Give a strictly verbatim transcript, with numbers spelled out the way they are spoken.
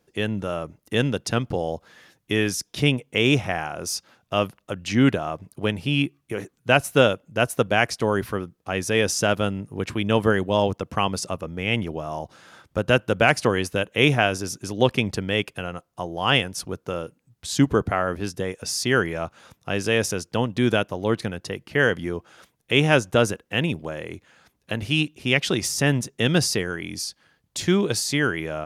in the in the temple is King Ahaz of, of Judah. When he that's the that's the backstory for Isaiah seven, which we know very well with the promise of Emmanuel. But that the backstory is that Ahaz is, is looking to make an, an alliance with the superpower of his day, Assyria. Isaiah says, "Don't do that. The Lord's going to take care of you." Ahaz does it anyway, and he he actually sends emissaries to Assyria